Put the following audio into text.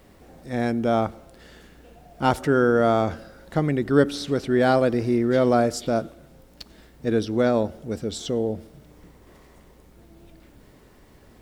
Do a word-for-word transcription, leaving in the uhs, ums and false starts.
And uh, after uh, coming to grips with reality, he realized that it is well with his soul.